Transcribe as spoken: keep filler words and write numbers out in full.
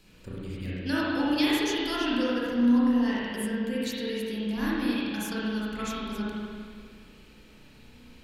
Так у них нет. Но у меня, слушай, тоже было как-то много затык, что ли, с деньгами, особенно в прошлом, позапрошлом